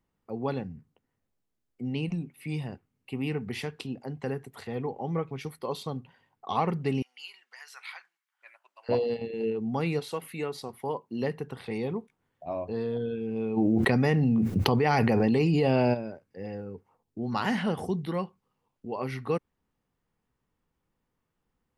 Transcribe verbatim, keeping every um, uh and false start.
اولا، النيل فيها كبير بشكل انت لا تتخيله. عمرك ما شفت اصلا عرض للنيل بهذا الحجم. يعني كنا بحر. آه، ميه صافيه صفاء لا تتخيله. اه. آه، وكمان طبيعه جبليه، آه، ومعاها خضره واشجار.